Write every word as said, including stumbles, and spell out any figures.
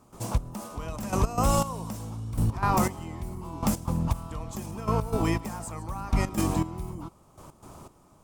Well, hello, how are you? Don't you know we've got some rockin' to do?